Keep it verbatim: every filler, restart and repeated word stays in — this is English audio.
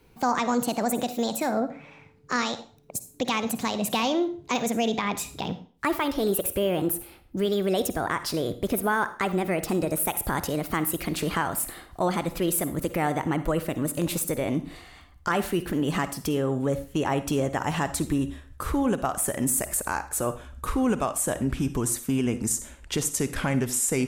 thought I wanted that wasn't good for me at all, I began to play this game, and it was a really bad game. I find Hayley's experience really relatable, actually, because while I've never attended a sex party in a fancy country house or had a threesome with a girl that my boyfriend was interested in, I frequently had to deal with the idea that I had to be cool about certain sex acts or cool about certain people's feelings just to kind of save